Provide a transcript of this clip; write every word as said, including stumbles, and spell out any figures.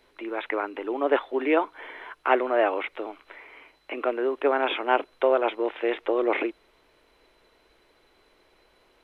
divas que van del uno de julio al uno de agosto. En Conde Duque van a sonar todas las voces, todos los ritmos